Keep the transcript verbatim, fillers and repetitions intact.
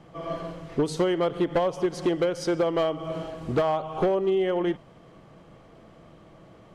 u svojim arhipastirskim besedama da ko nije u